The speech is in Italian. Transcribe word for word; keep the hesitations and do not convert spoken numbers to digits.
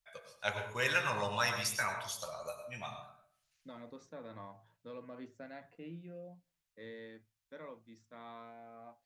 Ecco, quella non l'ho mai vista in autostrada, mi manca. No, in autostrada no, non l'ho mai vista neanche io, eh, però l'ho vista